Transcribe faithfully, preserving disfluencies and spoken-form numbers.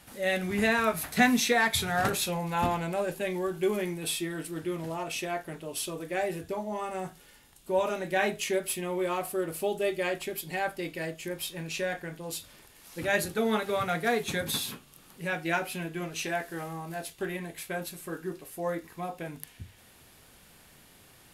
And we have ten shacks in our arsenal now, and another thing we're doing this year is we're doing a lot of shack rentals. So the guys that don't want to go out on the guide trips, you know, we offer the full day guide trips and half day guide trips and the shack rentals. The guys that don't want to go on our guide trips, you have the option of doing a shack rental, and that's pretty inexpensive for a group of four. You can come up and